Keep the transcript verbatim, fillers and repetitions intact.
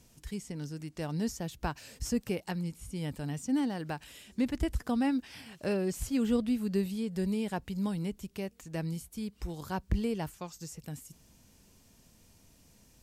et nos auditeurs ne sachent pas ce qu'est Amnesty International, Alba. Mais peut-être quand même, euh, si aujourd'hui vous deviez donner rapidement une étiquette d'Amnesty pour rappeler la force de cette institution.